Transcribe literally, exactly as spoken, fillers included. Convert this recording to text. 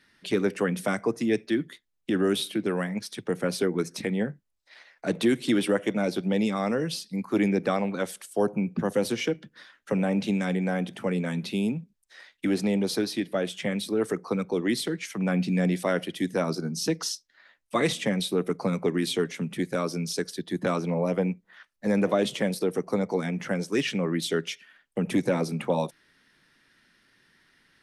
Califf joined faculty at Duke. He rose through the ranks to professor with tenure. At Duke, he was recognized with many honors, including the Donald F. Fortin Professorship from nineteen ninety-nine to twenty nineteen. He was named Associate Vice Chancellor for Clinical Research from nineteen ninety-five to two thousand six, Vice Chancellor for Clinical Research from two thousand six to two thousand eleven, and then the Vice Chancellor for Clinical and Translational Research from two thousand twelve